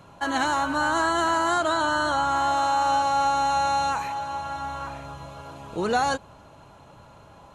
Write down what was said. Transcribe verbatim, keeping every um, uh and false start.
أنها ما راح ولا